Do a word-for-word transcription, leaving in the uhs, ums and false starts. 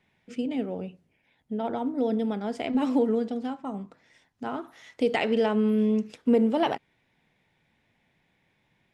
phí này rồi, nó đóng luôn nhưng mà nó sẽ bao gồm luôn trong giá phòng. Đó, thì tại vì là mình với lại bạn